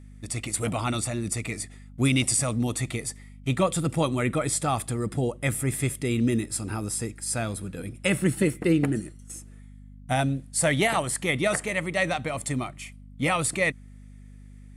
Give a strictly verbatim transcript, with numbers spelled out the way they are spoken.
The tickets, we're behind on selling the tickets. We need to sell more tickets. He got to the point where he got his staff to report every fifteen minutes on how the sales were doing. Every fifteen minutes. Um, so yeah, I was scared. Yeah, I was scared every day that bit off too much. Yeah, I was scared.